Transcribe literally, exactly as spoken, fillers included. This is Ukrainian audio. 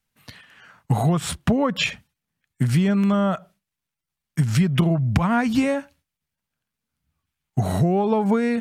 Господь, він відрубає голови